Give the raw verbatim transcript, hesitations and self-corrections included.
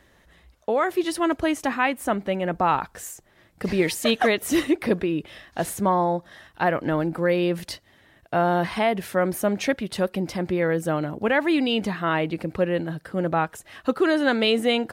Or if you just want a place to hide something in a box. Could be your secrets. It could be a small, I don't know, engraved uh, head from some trip you took in Tempe, Arizona. Whatever you need to hide, you can put it in the Hakuna box. Hakuna is an amazing